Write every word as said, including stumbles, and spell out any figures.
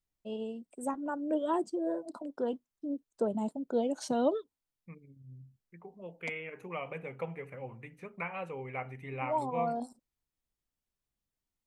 Ê, dăm năm nữa chứ không cưới, tuổi này không cưới được sớm. Ừ, thì cũng ok, nói chung là bây giờ công việc phải ổn định trước đã rồi làm gì thì Đúng làm đúng không? rồi,